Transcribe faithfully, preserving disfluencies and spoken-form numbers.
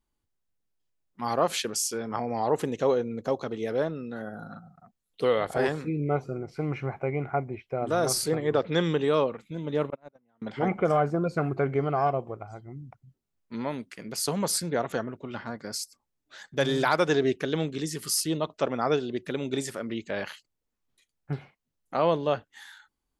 ما اعرفش، بس ما هو معروف ان كو... ان كوكب اليابان آه، طلع، او فاهم. الصين مثلا، الصين مش محتاجين حد يشتغل لا الصين ايه ده، اصلا. اتنين مليار، اتنين مليار بني ادم يا عم الحاج. ممكن لو عايزين مثلا مترجمين عرب ولا حاجه ممكن. ممكن، بس هم الصين بيعرفوا يعملوا كل حاجه يا اسطى. ده مم. العدد اللي بيتكلموا انجليزي في الصين اكتر من عدد اللي بيتكلموا انجليزي في امريكا يا اخي. اه والله.